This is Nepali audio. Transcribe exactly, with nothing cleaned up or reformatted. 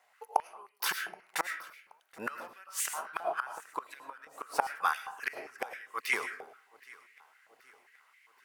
नोभेम्बर सातमा हासनको जन्मदिनको साथमा रिलिज गरिएको थियो।